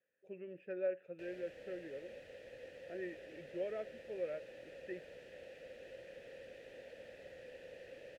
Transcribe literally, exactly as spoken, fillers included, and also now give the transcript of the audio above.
kurumseler kadarıyla söylüyorum. Hani coğrafik olarak işte